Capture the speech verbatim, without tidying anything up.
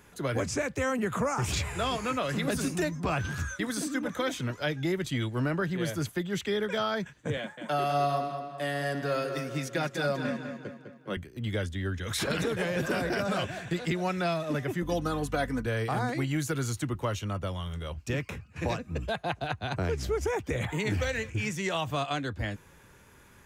What's him. that there in your crotch? No, no, no. He was That's a, a dick butt. He was a stupid question. I gave it to you. Remember? He yeah. was the figure skater guy. Yeah. Um, and uh, he's got, um, like, you guys do your jokes. That's okay. It's all right. Go ahead. No, he, he won, uh, like, a few gold medals back in the day. And right. we used it as a stupid question not that long ago. Dick Button. what's, what's that there? He invented easy off uh, underpants.